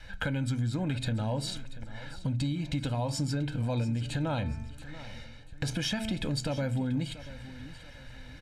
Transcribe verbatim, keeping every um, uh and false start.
können sowieso nicht hinaus und die, die draußen sind, wollen nicht hinein. Es beschäftigt uns dabei wohl nicht,